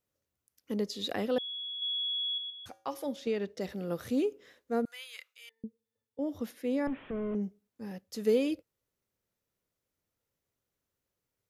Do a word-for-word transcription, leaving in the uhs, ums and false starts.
En dit is dus eigenlijk geavanceerde technologie, waarmee je in ongeveer zo'n uh, twee